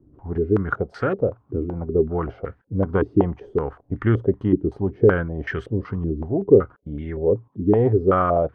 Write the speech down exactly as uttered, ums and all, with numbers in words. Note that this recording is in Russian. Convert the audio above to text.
в режиме хедсета, даже иногда больше, иногда семь часов, и плюс какие-то случайные еще слушания звука, и вот я их за